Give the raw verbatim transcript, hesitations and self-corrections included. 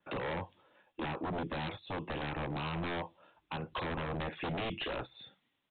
Do, la universo de la romano ankoraŭ ne finiĝas.